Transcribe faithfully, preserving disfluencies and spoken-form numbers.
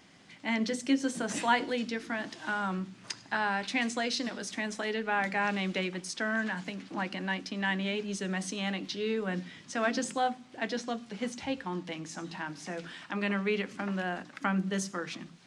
and just gives us a slightly different um, uh, translation. It was translated by a guy named David Stern, I think like in nineteen ninety-eight. He's a Messianic Jew, and so I just love I just love his take on things sometimes. So I'm going to read it from the from this version.